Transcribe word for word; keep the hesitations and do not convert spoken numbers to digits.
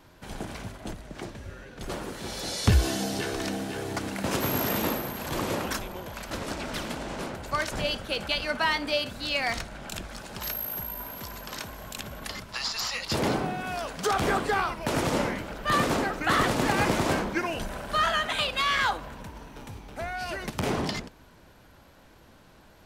First aid kit, get your band-aid here. This is it. Drop your gun! Faster, faster! Get on! Follow me now!